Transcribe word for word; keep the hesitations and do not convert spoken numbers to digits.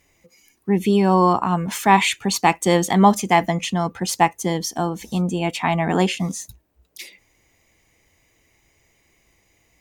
reveal um, fresh perspectives and multidimensional perspectives of India-China relations.